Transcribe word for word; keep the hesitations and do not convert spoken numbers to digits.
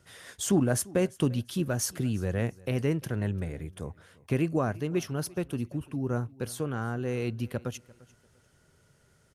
sull'aspetto di chi va a scrivere ed entra nel merito, che riguarda invece un aspetto di cultura personale e di capacità